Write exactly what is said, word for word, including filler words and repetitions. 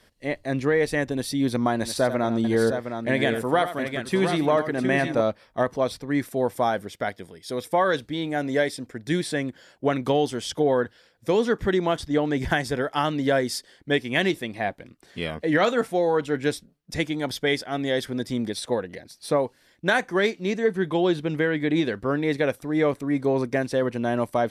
Andreas Athanasiou is a minus seven on the year. And again, for reference, Bertuzzi, Larkin, and Mantha are plus three, four, five, respectively. So as far as being on the ice and producing when goals are scored, those are pretty much the only guys that are on the ice making anything happen. Yeah. Your other forwards are just taking up space on the ice when the team gets scored against. So not great. Neither of your goalies have been very good either. Bernier's got a three oh three goals against average and nine oh five